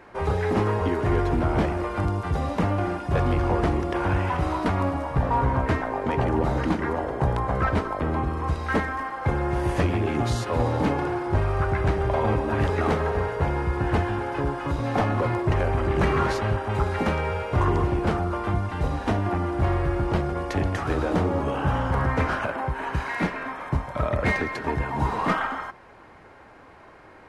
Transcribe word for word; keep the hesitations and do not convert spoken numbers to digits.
You're here tonight. Let me hold you tight. Make you want to roll. Feel your soul all night long. I'm gonna turn you loose. Groove you to Twitter-oo. uh, to Twitter-oo.